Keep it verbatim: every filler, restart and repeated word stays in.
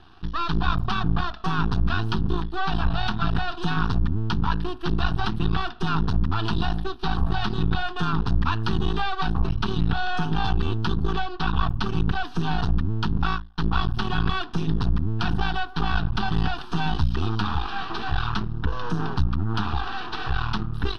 Pá, pá, pá, pá, pá, casi tu cuella es malaria. A ti te das en mata, ani le sufese ni bena. A ti ni le wasi i ena ni tukulamba application. Ah, I'm for the monkey. As I the fuck, tell you